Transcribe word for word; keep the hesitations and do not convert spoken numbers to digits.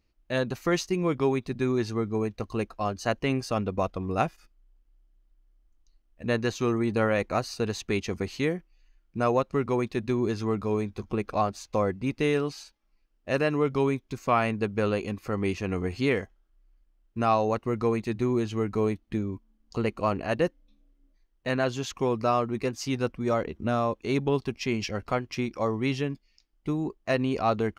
And the first thing we're going to do is we're going to click on settings on the bottom left. And then this will redirect us to this page over here. Now what we're going to do is we're going to click on store details. And then we're going to find the billing information over here. Now what we're going to do is we're going to click on edit. And as you scroll down, we can see that we are now able to change our country or region to any other